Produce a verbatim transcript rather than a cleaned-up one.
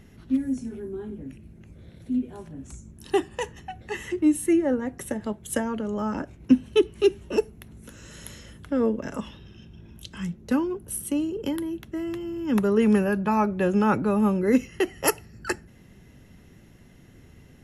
Here is your reminder. Feed Elvis. You see, Alexa helps out a lot. Oh, well. I don't see anything. And believe me, that dog does not go hungry.